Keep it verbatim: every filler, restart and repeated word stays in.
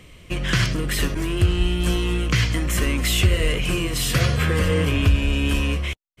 Looks at me and thinks, shit, he is so pretty.